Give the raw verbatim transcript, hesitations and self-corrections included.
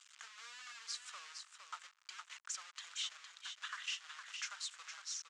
The rulers full of a deep exaltation, a passion, a trustfulness.